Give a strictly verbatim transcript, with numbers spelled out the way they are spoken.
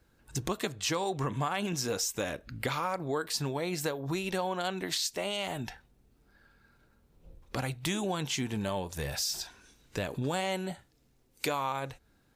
The book of Job reminds us that God works in ways that we don't understand. But I do want you to know this, that when God